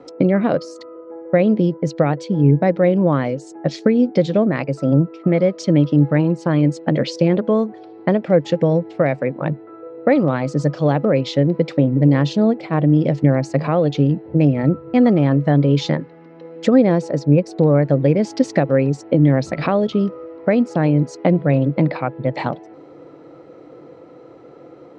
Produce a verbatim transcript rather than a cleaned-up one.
and your host. BrainBeat is brought to you by BrainWise, a free digital magazine committed to making brain science understandable and approachable for everyone. BrainWise is a collaboration between the National Academy of Neuropsychology, NAN, and the NAN Foundation. Join us as we explore the latest discoveries in neuropsychology, brain science, and brain and cognitive health.